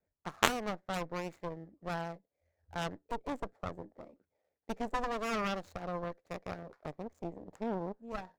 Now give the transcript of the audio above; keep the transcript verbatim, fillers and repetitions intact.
a high enough vibration that um, it is a pleasant thing. Because there's a lot of shadow work. Check out, I think, season two. Yeah.